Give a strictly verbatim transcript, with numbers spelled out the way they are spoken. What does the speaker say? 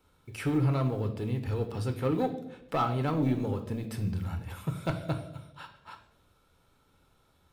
귤 하나 먹었더니 배고파서 결국 빵이랑 우유 먹었더니 든든하네요.